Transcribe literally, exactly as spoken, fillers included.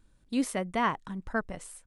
You said that on purpose.